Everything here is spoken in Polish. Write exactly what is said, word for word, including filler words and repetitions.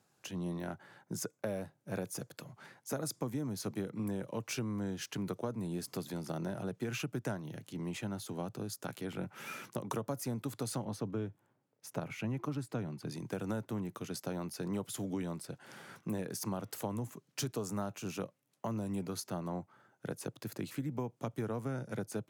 czynienia z e-receptą. Zaraz powiemy sobie, o czym, z czym dokładnie jest to związane, ale pierwsze pytanie, jakie mi się nasuwa, to jest takie, że no, gro pacjentów to są osoby starsze, nie korzystające z internetu, nie korzystające, nie obsługujące smartfonów. Czy to znaczy, że one nie dostaną recepty w tej chwili? Bo papierowe recepty